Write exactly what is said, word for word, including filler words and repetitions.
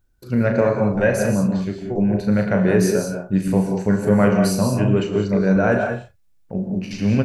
Terminar aquela conversa, mano, ficou muito na minha cabeça e foi, foi, foi uma junção de duas coisas, na verdade. De uma